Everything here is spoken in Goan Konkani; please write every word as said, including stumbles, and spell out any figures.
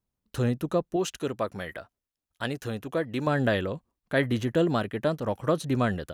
थंय तुका पोस्ट करपाक मेळटा. आनी थंय तुका डिमांड आयलो, काय डिजिटल मार्केटांत रोखडोच डिमांड येता.